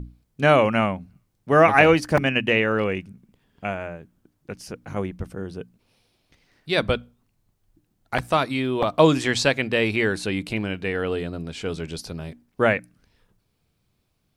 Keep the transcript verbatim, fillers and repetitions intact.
No, no. We're okay. I always come in a day early. Uh, that's how he prefers it. Yeah, but I thought you... Uh, oh, this is your second day here, so you came in a day early, and then the shows are just tonight. Right.